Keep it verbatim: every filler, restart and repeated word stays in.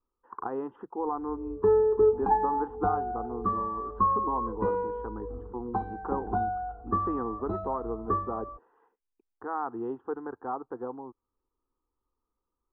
Aí a gente ficou lá no, dentro da universidade, lá no, no eu esqueci o nome agora, como chama isso, tipo um, um cão, um, enfim, os dormitórios da universidade. Cara, e aí a gente foi no mercado, pegamos